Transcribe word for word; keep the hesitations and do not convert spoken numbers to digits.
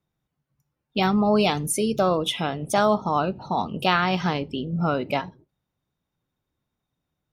有無人知道長洲海傍街係點去㗎